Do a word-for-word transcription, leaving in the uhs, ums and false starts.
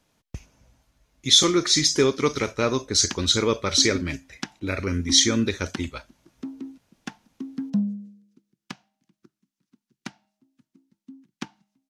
Y sólo existe otro tratado que se conserva parcialmente: la rendición de Játiva.